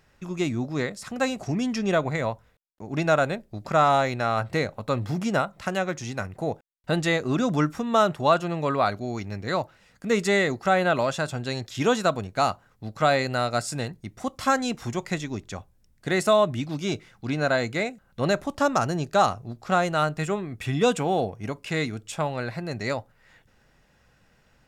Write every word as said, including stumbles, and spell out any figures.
미국의 요구에 상당히 고민 중이라고 해요. 우리나라는 우크라이나한테 어떤 무기나 탄약을 주진 않고 현재 의료 물품만 도와주는 걸로 알고 있는데요. 근데 이제 우크라이나 러시아 전쟁이 길어지다 보니까 우크라이나가 쓰는 이 포탄이 부족해지고 있죠. 그래서 미국이 우리나라에게 너네 포탄 많으니까 우크라이나한테 좀 빌려줘 이렇게 요청을 했는데요.